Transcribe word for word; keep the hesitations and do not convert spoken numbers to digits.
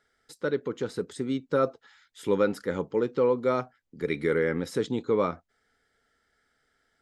tady počase přivítat slovenského politologa Grigoria Mesežníkova.